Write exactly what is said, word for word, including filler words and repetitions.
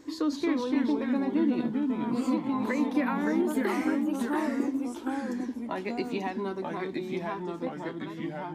You're so scared. So what do you think they're gonna do to you? Break your arms. Break your arms. If you had another card, if you had another card, if you had